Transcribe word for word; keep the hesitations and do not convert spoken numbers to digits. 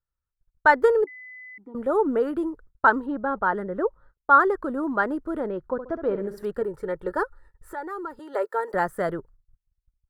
పద్దెనిమిదవ శతాబ్దంలో మెయిడింగు పమ్హీబా పాలనలో పాలకులు మణిపూర్ అనే కొత్త పేరును స్వీకరించినట్లుగా సనామహి లైకాన్ రాశారు.